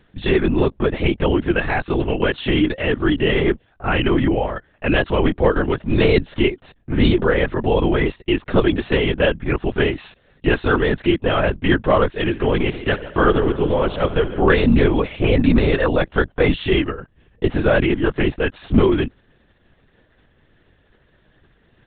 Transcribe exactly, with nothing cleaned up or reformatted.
Shave and look, but hate going through the hassle of a wet shave every day? I know you are, and that's why we partnered with Manscaped. The brand for below the waist is coming to save that beautiful face. Yes, sir, Manscaped now has beard products and is going a step further with the launch of their brand new Handyman Electric Face Shaver. It's designed to give your face that smooth and